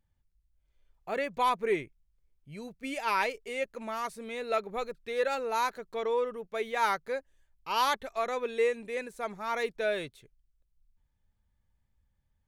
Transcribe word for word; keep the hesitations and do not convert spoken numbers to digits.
अरे बाप रे! यूपीआई एक मासमे लगभग तेरह लाख करोड़ रुपैयाक आठ अरब लेनदेन सम्हारैत अछि।